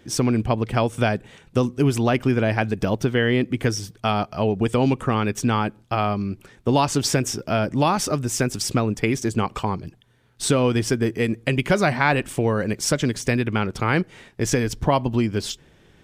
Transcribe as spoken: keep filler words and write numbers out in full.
someone in public health that the, it was likely that I had the Delta variant because uh, oh, with Omicron, it's not um, the loss of sense, uh, loss of the sense of smell and taste is not common. So they said that, and, and because I had it for an, such an extended amount of time, they said it's probably this